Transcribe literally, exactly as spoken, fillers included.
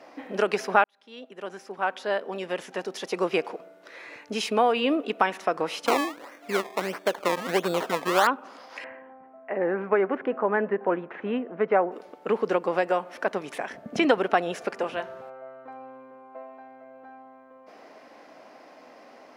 Drogie słuchaczki i drodzy słuchacze Uniwersytetu Trzeciego Wieku. Dziś moim i Państwa gościem jest pan inspektor Włodzimierz Mogiła z Wojewódzkiej Komendy Policji, Wydział Ruchu Drogowego w Katowicach. Dzień dobry, panie inspektorze.